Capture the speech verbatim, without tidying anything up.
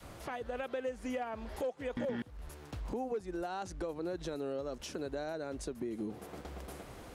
Five dollar bellies the um, coke your coke. Who was the last Governor General of Trinidad and Tobago?